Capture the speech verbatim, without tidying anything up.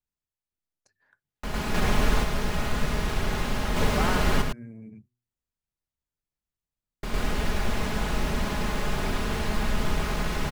ผมว่ามัน